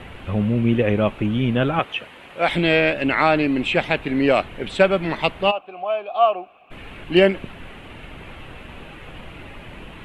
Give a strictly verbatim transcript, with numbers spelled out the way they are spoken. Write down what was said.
هموم العراقيين العطشة. احنا نعاني من شحة المياه بسبب محطات المياه الآرو، لأن